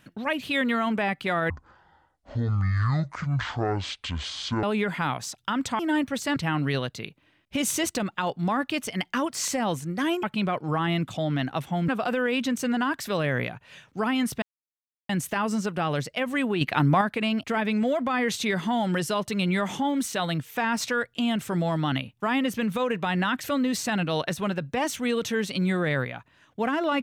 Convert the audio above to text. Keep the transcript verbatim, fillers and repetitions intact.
right here in your own backyard, whom you can trust to sell your house. I'm talking nine percent Town Realty. His system outmarkets and outsells nine. Talking about Ryan Coleman of Home of other agents in the Knoxville area. Ryan spends thousands of dollars every week on marketing, driving more buyers to your home, resulting in your home selling faster and for more money. Ryan has been voted by Knoxville News Sentinel as one of the best realtors in your area. What I like